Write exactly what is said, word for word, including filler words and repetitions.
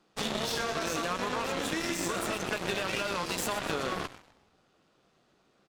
Il y a un moment, je me suis dit, une bonne plaque de verglas en descente.